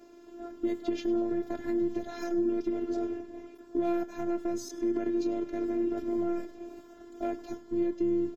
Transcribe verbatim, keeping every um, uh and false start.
یک کشورهای فرهنگی در هر ولایتی برگزار و هدف از برگزار کردن برنامه و تقویت